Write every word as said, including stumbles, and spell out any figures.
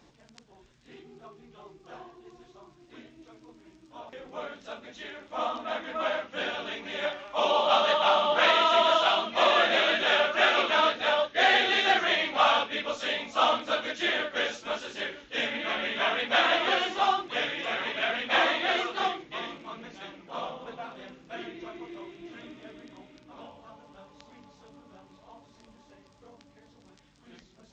Words of good cheer from everywhere filling the air. Oh, how they pound, raising the sound. Oh, here and there, bringing down hell. Gaily they ring while people sing songs of good cheer. Christmas is here. Merry, merry, merry, merry Christmas. Merry, merry, merry, merry Christmas. In one they sing, all without end. Every joyful tone, ring every note. All how the bells, sweet silver bells, all seem to say, throw cares away. Christmas